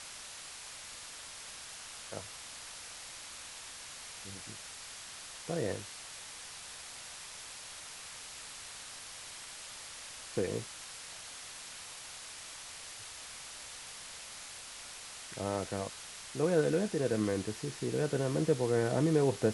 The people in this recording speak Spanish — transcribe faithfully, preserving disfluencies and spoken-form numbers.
Está bien. Sí. Ah, claro. Lo voy a, lo voy a tener en mente, sí, sí, lo voy a tener en mente porque a mí me gusta